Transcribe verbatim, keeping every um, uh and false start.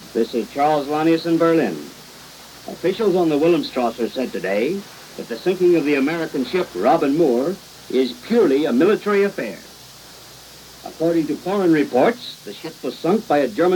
This is Charles Lanius in Berlin. Officials on the Wilhelmstrasse said today that the sinking of the American ship Robin Moore is purely a military affair. According to foreign reports, the ship was sunk by a German